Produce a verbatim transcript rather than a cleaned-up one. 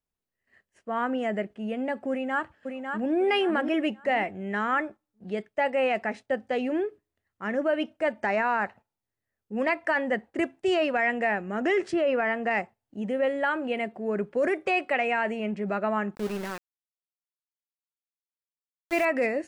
சுவாமி அதற்கு என்ன கூறினார்? கூறினார் உன்னை மகிழ்விக்க நான் எத்தகைய கஷ்டத்தையும் அனுபவிக்க தயார். உனக்கு அந்த திருப்தியை வழங்க, மகிழ்ச்சியை வழங்க இதுவெல்லாம் எனக்கு ஒரு பொருட்டே கிடையாது என்று பகவான் கூறினார். பிறகு